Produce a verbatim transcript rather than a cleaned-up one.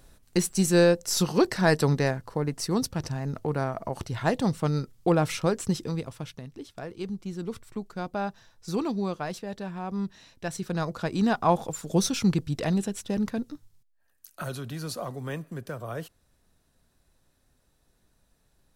ist diese Zurückhaltung der Koalitionsparteien oder auch die Haltung von Olaf Scholz nicht irgendwie auch verständlich, weil eben diese Luftflugkörper so eine hohe Reichweite haben, dass sie von der Ukraine auch auf russischem Gebiet eingesetzt werden könnten? Also dieses Argument mit der Reichweite